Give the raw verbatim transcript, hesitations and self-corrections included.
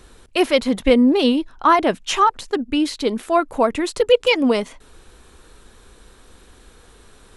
If it had been me, I'd have chopped the beast in four quarters to begin with.